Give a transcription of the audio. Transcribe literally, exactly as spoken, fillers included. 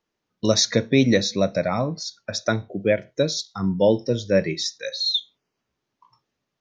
Les capelles laterals estan cobertes amb voltes d'arestes.